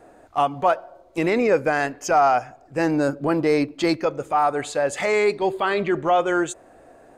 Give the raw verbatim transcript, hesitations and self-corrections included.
Um, but in any event, uh, then the, one day Jacob the father says, hey, go find your brothers.